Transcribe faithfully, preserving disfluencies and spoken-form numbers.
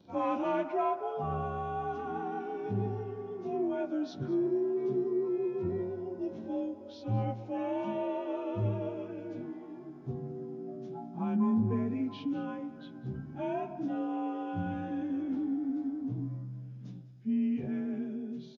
Thought I'd drop a line. The weather's cool, the folks are fine. I'm in bed each night at nine P M